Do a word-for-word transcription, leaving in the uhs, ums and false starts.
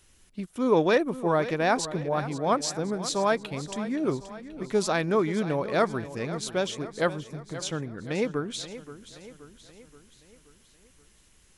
He flew away before I could ask him why he wants them, and so I came to you, because I know you know everything, especially everything concerning your neighbors.